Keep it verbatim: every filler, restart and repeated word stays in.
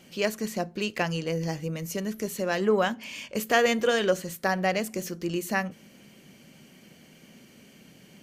que se aplican y las dimensiones que se evalúan está dentro de los estándares que se utilizan